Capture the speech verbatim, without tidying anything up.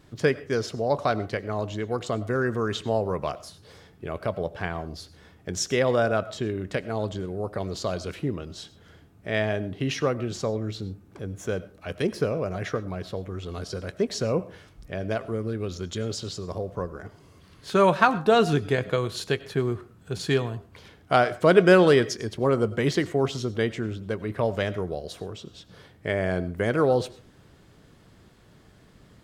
Take this wall climbing technology that works on very, very small robots, you know, a couple of pounds, and scale that up to technology that will work on the size of humans. And he shrugged his shoulders and, and said, I think so. And I shrugged my shoulders and I said, I think so. And that really was the genesis of the whole program. So how does a gecko stick to a ceiling? Uh, fundamentally, it's it's one of the basic forces of nature that we call van der Waals forces. And van der Waals